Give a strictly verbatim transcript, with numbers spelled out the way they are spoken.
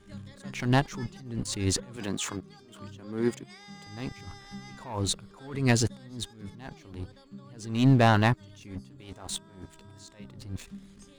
Such a natural tendency is evidence from things which are moved according to nature, because, according as a thing is moved naturally, it has an inbound aptitude to be thus moved, as stated in